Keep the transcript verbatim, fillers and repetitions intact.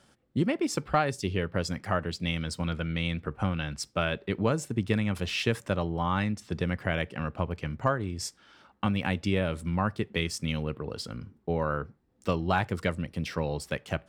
You may be surprised to hear President Carter's name as one of the main proponents, but it was the beginning of a shift that aligned the Democratic and Republican parties on the idea of market-based neoliberalism, or the lack of government controls that kept